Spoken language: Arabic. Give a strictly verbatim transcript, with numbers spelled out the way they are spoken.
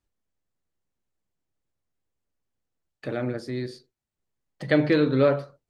كلام لذيذ. انت كام كيلو دلوقتي؟